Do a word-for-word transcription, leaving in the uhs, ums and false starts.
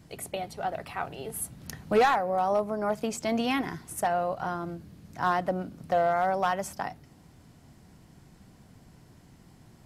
expand to other counties? We are. We're all over Northeast Indiana. So um, uh, the, there are a lot of styles.